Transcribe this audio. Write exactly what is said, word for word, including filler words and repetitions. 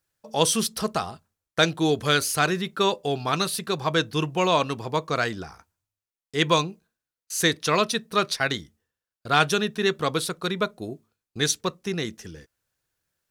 ଅସୁସ୍ଥତା ତାଙ୍କୁ ଉଭୟ ଶାରୀରିକ ଓ ମାନସିକ ଭାବେ ଦୁର୍ବଳ ଅନୁଭବ କରାଇଲା, ଏବଂ ସେ ଚଳଚ୍ଚିତ୍ର ଛାଡ଼ି ରାଜନୀତିରେ ପ୍ରବେଶ କରିବାକୁ ନିଷ୍ପତ୍ତି ନେଇଥିଲେ।